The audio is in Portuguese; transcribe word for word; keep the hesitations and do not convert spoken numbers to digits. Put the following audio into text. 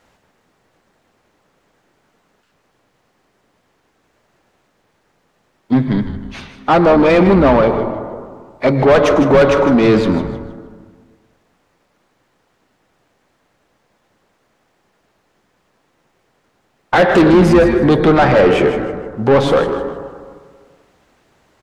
Uhum. Ah, não, não é emo não, é, é gótico, gótico mesmo. Artemisia Noturna Regia. Boa sorte.